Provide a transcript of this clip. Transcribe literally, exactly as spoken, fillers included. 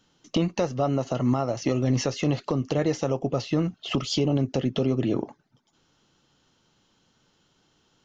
Distintas bandas armadas y organizaciones contrarias a la ocupación surgieron en territorio griego.